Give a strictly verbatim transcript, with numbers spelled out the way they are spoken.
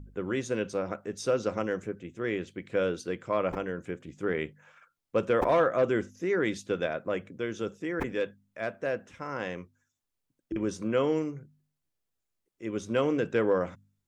the reason it's a it says one hundred fifty-three is because they caught one hundred fifty-three. But there are other theories to that. Like there's a theory that at that time it was known it was known that there were